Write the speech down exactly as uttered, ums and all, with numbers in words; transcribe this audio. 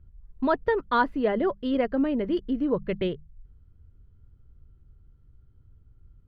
మొత్తం ఆసియాలో ఈ రకమైనది ఇది ఒక్కటే.